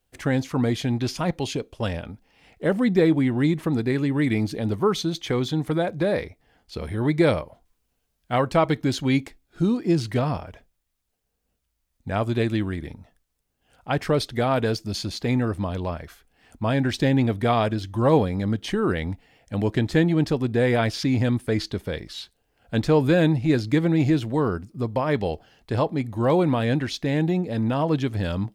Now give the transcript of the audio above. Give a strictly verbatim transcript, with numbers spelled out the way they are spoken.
Transformation Discipleship Plan. Every day we read from the daily readings and the verses chosen for that day. So here we go. Our topic this week, who is God? Now the daily reading. I trust God as the sustainer of my life. My understanding of God is growing and maturing and will continue until the day I see Him face to face. Until then, He has given me His Word, the Bible, to help me grow in my understanding and knowledge of Him